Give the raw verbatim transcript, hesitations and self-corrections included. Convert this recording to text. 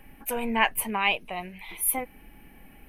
Doing that tonight, then, since